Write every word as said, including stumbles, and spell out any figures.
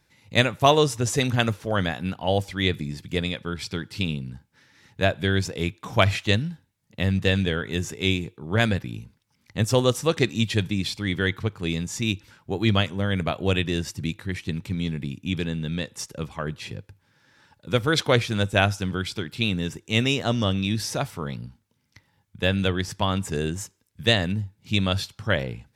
And it follows the same kind of format in all three of these, beginning at verse thirteen, that there's a question and then there is a remedy. And so let's look at each of these three very quickly and see what we might learn about what it is to be Christian community, even in the midst of hardship. The first question that's asked in verse thirteen is, any among you suffering? Then the response is, then he must pray.